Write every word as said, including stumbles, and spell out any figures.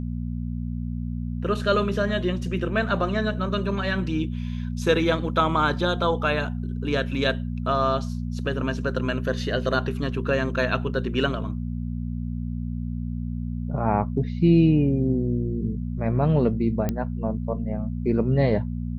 Terus kalau misalnya yang Spiderman, abangnya nonton cuma yang di seri yang utama aja, atau kayak lihat-lihat uh, Spiderman Spiderman versi alternatifnya juga yang kayak aku tadi bilang nggak bang? Aku sih memang lebih banyak nonton yang filmnya ya.